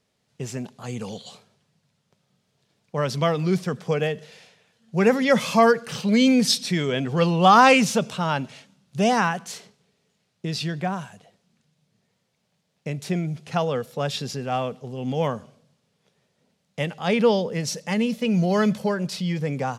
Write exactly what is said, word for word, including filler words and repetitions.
is an idol. Or as Martin Luther put it, whatever your heart clings to and relies upon, that is your God. And Tim Keller fleshes it out a little more. An idol is anything more important to you than God.